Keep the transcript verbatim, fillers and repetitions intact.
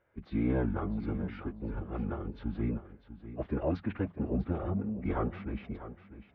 Sehr langsamer Schritten heranzusehen, auf den ausgestreckten Unterarmen die Handflächen,